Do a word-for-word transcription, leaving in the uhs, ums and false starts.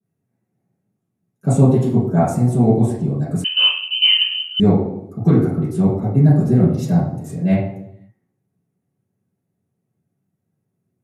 仮想敵国が戦争を起こす気をなくすよう、起こる確率を限りなくゼロにしたんですよね。